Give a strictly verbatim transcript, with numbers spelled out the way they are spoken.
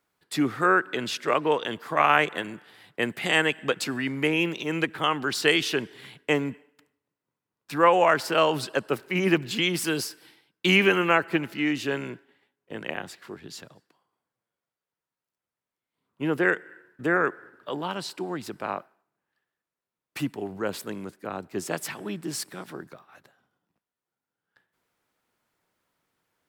to hurt and struggle and cry and, and panic, but to remain in the conversation and throw ourselves at the feet of Jesus, even in our confusion, and ask for his help. You know, there, there are a lot of stories about people wrestling with God, because that's how we discover God.